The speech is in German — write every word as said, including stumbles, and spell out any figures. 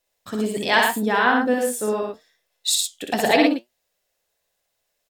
auch in diesen ersten Jahren bist, so, also eigentlich